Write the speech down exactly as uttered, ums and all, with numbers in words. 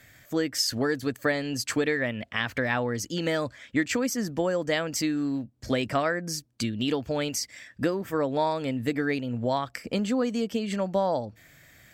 Netflix, Words with Friends, Twitter, and after-hours email, your choices boil down to play cards, do needlepoint, go for a long, invigorating walk, enjoy the occasional ball.